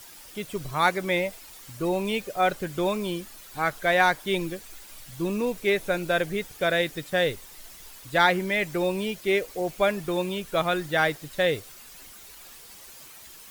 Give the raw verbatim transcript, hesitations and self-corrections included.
किछु भागमे डोङीक अर्थ डोङी आ कयाकिंग दुनूके संदर्भित करैत छै, जाहिमे डोङीके ओपन डोङी कहल जाइत छै।